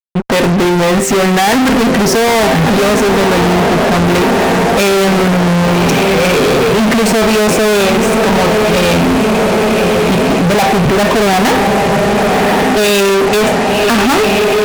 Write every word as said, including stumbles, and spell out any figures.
interdimensional, porque incluso Dios es de lo inexplicable, eh, eh, incluso Dios es como eh, de la cultura coreana, eh, es, ajá,